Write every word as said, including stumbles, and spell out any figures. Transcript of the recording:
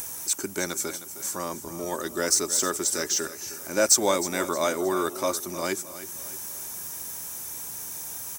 This could benefit from a more aggressive surface texture, and that's why whenever I order a custom knife,